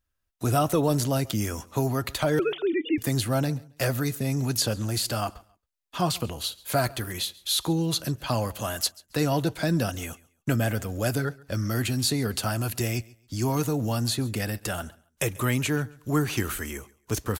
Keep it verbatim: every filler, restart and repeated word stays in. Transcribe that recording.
Without the ones like you, who work tirelessly to keep things running, everything would suddenly stop. Hospitals, factories, schools, and power plants, they all depend on you. No matter the weather, emergency, or time of day, you're the ones who get it done. At Grainger, we're here for you with professional